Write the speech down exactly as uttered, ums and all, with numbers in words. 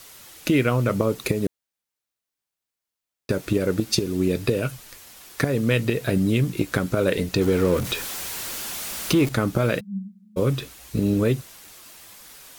ki roundabout Kenya piero abichiel wi adek ka imede anyim i Kampala Entebbe Road. Ki Kampala Road ng'wech